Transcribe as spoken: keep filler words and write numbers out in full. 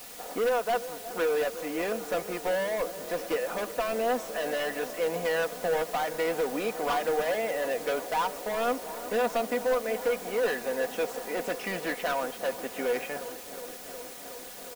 You know, that's really up to you. Some people just get hooked on this and they're just in here four or five days a week right away and it goes fast for them. You know, some people it may take years and it's just, it's a choose your challenge type situation.